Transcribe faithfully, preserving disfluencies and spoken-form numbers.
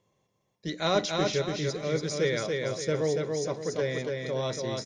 The Archbishop is overseer of several suffragan dioceses